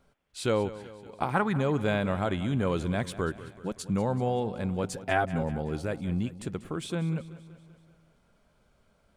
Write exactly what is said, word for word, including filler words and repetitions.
So, uh, how do we know then, or how do you know as an expert, what's normal and what's abnormal? Is that unique to the person?